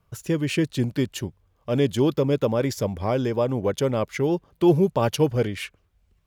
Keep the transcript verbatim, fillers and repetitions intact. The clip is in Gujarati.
સ્વાસ્થ્ય વિશે ચિંતિત છું અને જો તમે તમારી સંભાળ લેવાનું વચન આપશો, તો હું પાછો ફરીશ.